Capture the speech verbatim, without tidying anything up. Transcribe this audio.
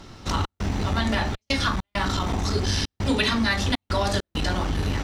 แล้วมันแบบไม่ใช่ครั้งแรกค่ะคือหนูไปทำงานที่ไหนก็เจอแบบนี้ตลอดเลยอะ